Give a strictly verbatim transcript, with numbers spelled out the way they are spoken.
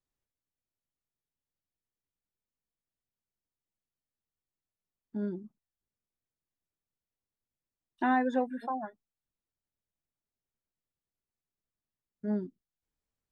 Hum. Ah, eu já ouvi falar. Hum.